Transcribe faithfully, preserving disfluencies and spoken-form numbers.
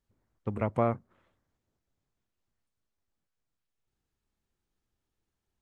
Atau berapa?